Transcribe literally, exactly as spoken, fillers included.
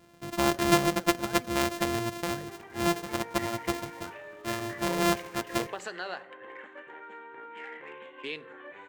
No pasa nada. Bien.